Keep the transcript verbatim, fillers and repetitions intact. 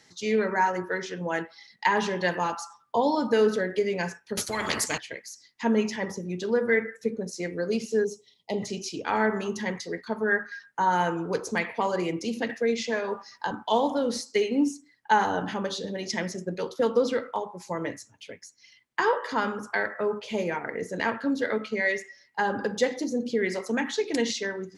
Jira Rally version one, Azure DevOps, all of those are giving us performance metrics. How many times have you delivered, frequency of releases, M T T R, mean time to recover, um, what's my quality and defect ratio, um, all those things, um, how much, how many times has the build failed, those are all performance metrics. Outcomes are O K Rs, and outcomes are O K Rs, um, objectives and key results. I'm actually gonna share with